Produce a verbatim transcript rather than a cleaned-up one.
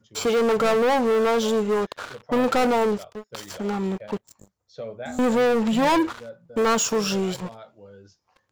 сиреноголовый у нас живет. Он никогда не встретится нам на пути. Мы его убьем в нашу жизнь.